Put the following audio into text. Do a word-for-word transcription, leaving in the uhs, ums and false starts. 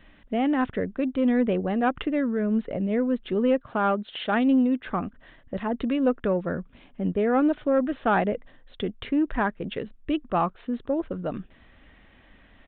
Then, after a good dinner, they went up to their rooms, and there was Julia Cloud's shining new trunk that had to be looked over, and there on the floor beside it stood two packages, big boxes, both of them.